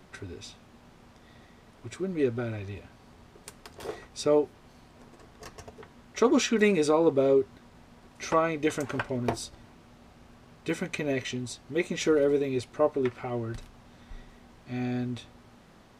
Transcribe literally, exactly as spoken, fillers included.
for this, which wouldn't be a bad idea. So troubleshooting is all about trying different components, different connections, making sure everything is properly powered, and